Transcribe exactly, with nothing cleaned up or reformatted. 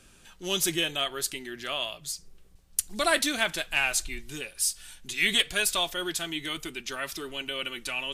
Once again, not risking your jobs. But I do have to ask you this. Do you get pissed off every time you go through the drive-thru window at a McDonald's